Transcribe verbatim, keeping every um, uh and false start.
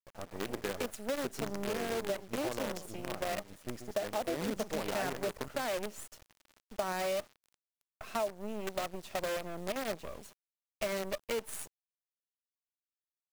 It's really to mirror the intimacy that, that other people can have with Christ by how we love each other in our marriages. And it's